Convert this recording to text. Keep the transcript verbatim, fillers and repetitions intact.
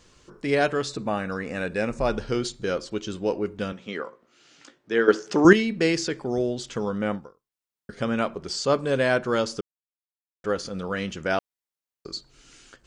the address to binary and identify the host bits, which is what we've done here. There are three basic rules to remember. You're coming up with the subnet address, the address, and the range of values.